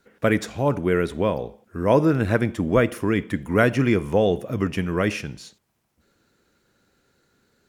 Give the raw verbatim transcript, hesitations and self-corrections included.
but it's hardware as well, rather than having to wait for it to gradually evolve over generations.